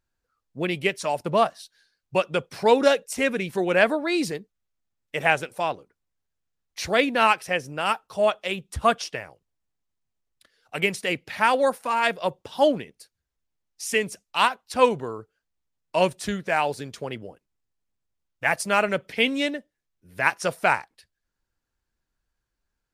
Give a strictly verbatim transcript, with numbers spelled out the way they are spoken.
when he gets off the bus. But the productivity, for whatever reason, it hasn't followed. Trey Knox has not caught a touchdown against a Power Five opponent since October of two thousand twenty-one. That's not an opinion. That's a fact.